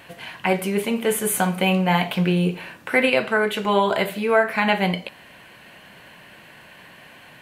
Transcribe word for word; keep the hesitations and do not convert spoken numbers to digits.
I do think this is something that can be pretty approachable if you are kind of an